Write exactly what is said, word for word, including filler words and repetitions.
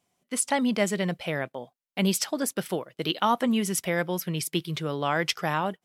This time he does it in a parable. And he's told us before that he often uses parables when he's speaking to a large crowd,